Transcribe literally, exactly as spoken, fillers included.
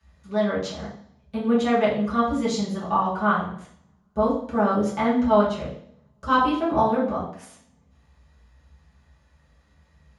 Literature, in which are written compositions of all kinds, both prose and poetry, copied from older books.